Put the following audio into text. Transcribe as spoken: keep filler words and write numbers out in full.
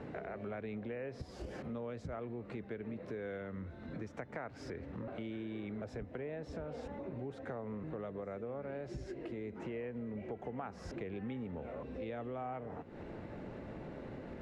Hablar inglés no es algo que permite destacarse y las empresas buscan colaboradores que tienen un poco más que el mínimo y hablar